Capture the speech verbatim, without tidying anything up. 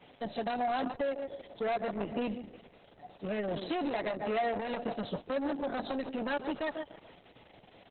mencionamos antes que va a permitir reducir la cantidad de vuelos que se suspenden por razones climáticas